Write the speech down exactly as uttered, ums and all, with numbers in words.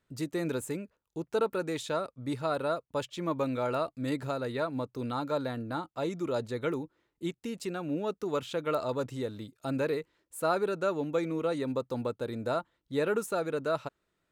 ಜಿತೇಂದ್ರ ಸಿಂಗ್, ಉತ್ತರ ಪ್ರದೇಶ, ಬಿಹಾರ, ಪಶ್ಚಿಮ ಬಂಗಾಳ, ಮೇಘಾಲಯ ಮತ್ತು ನಾಗಾಲ್ಯಾಂಡ್ನ ಐದು ರಾಜ್ಯಗಳು ಇತ್ತೀಚಿನ ಮೂವತ್ತು ವರ್ಷಗಳ ಅವಧಿಯಲ್ಲಿ ಅಂದರೆ ಸಾವಿರದ ಒಂಬೈನೂರ ಎಂಬತ್ತೊಂಬತ್ತರಿಂದ ಎರಡು ಸಾವಿರದ